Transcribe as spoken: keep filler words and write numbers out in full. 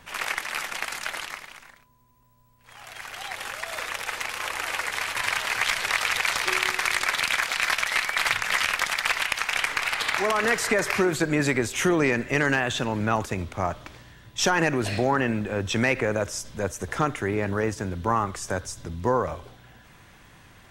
Well, our next guest proves that music is truly an international melting pot. Shinehead was born in uh, Jamaica, that's, that's the country, and raised in the Bronx, that's the borough.